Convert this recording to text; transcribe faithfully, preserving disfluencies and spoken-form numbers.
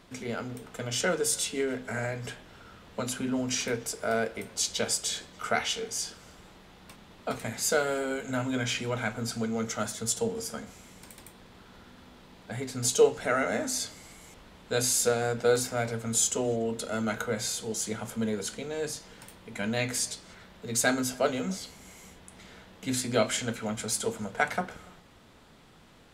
I'm going to show this to you, and once we launch it, uh, it just crashes. Okay, so now I'm going to show you what happens when one tries to install this thing. I hit install ParaOS. This, uh, those that have installed uh, macOS will see how familiar the screen is. You go next. It examines the volumes. Gives you the option if you want to install from a backup.